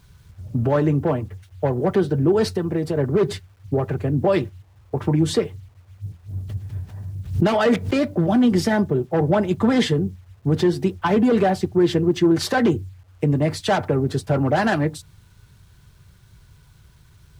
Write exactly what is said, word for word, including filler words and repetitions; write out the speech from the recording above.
boiling point, or what is the lowest temperature at which water can boil? What would you say? Now I'll take one example or one equation, which is the ideal gas equation, which you will study in the next chapter, which is thermodynamics.